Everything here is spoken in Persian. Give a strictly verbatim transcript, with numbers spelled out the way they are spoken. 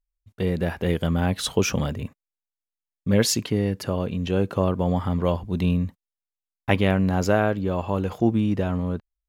به ده دقیقه مکس خوش اومدین. مرسی که تا اینجای کار با ما همراه بودین. اگر نظر یا حال خوبی در مورد